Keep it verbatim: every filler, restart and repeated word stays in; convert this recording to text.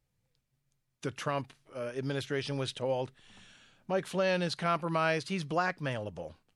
the Trump uh, administration was told, Mike Flynn is compromised. He's blackmailable.